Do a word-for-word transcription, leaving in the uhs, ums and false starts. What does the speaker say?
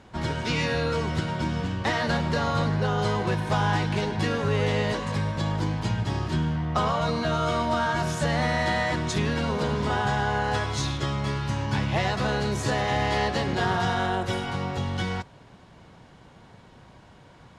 with you, and I don't know if I can do it. Oh no, I've said too much. I haven't said enough.